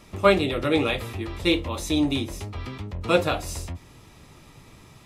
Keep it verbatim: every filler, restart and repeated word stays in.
Point in your driving life you've played or seen these: Bertas,